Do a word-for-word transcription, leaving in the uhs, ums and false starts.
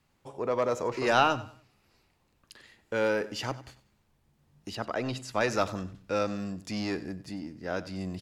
Oder war das auch schon? Ja, äh, ich habe ich hab eigentlich zwei Sachen, ähm, die, die, ja, die nicht